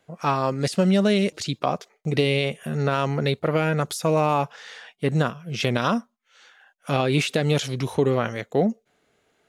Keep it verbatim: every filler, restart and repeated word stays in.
A my jsme měli případ, kdy nám nejprve napsala jedna žena, již téměř v důchodovém věku,